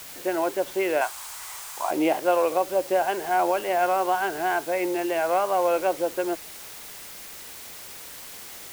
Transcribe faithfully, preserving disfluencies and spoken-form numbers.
وتفصيلا، وأن يحذروا الغفلة عنها والإعراض عنها، فإن الإعراض والغفلة من